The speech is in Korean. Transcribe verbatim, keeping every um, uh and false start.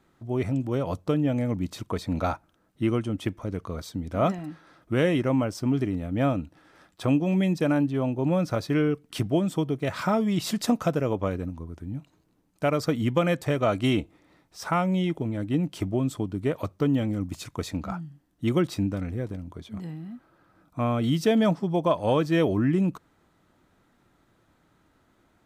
후보의 행보에 어떤 영향을 미칠 것인가 이걸 좀 짚어야 될 것 같습니다. 네. 왜 이런 말씀을 드리냐면 전국민 재난지원금은 사실 기본소득의 하위 실천카드라고 봐야 되는 거거든요. 따라서 이번에 퇴각이 상위 공약인 기본소득에 어떤 영향을 미칠 것인가 음. 이걸 진단을 해야 되는 거죠. 네. 어, 이재명 후보가 어제 올린